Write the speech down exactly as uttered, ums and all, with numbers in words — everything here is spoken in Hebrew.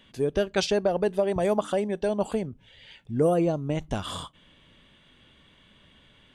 ויותר קשה בהרבה דברים. היום החיים יותר נוחים. לא היה מתח.